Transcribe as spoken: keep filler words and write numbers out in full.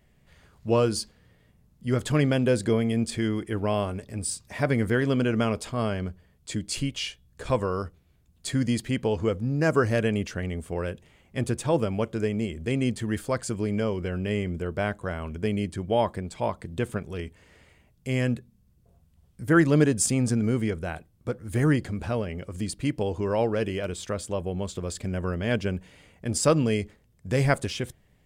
was you have Tony Mendez going into Iran and having a very limited amount of time to teach cover to these people who have never had any training for it, and to tell them what do they need. They need to reflexively know their name, their background. They need to walk and talk differently. And very limited scenes in the movie of that, but very compelling, of these people who are already at a stress level most of us can never imagine. And suddenly they have to shift.